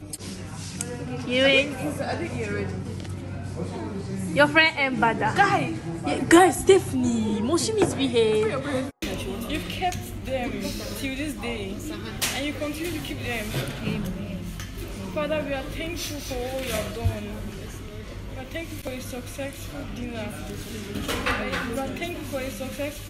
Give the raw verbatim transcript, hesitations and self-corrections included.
Ewan. Your friend Mbada. Guy. Yeah, guys, Stephanie. Moshi misbehave. You've kept them till this day, and you continue to keep them. Father, we are thankful for all you have done. We are thankful for a successful dinner. We are thankful for a successful